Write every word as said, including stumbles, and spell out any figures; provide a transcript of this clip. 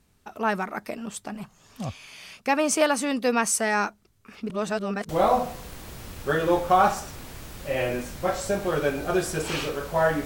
laivanrakennustani. Oh. Kävin siellä syntymässä ja... Well, very low cost and it's much simpler than other systems that require you